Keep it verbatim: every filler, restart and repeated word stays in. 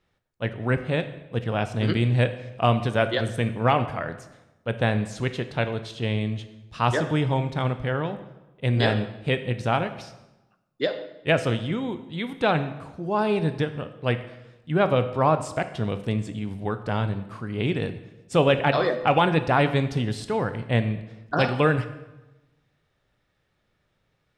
like rip hit, like your last name mm-hmm. being hit, um, to that yep. this thing around cards. But then switch it, title exchange, possibly yep. hometown apparel, and then yep. hit exotics. Yep. Yeah. So you you've done quite a different, like you have a broad spectrum of things that you've worked on and created. So like I oh, yeah. I wanted to dive into your story and like uh-huh. learn.